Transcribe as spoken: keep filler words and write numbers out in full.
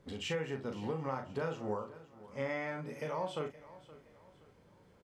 It shows you that Lumenoc does work, and it also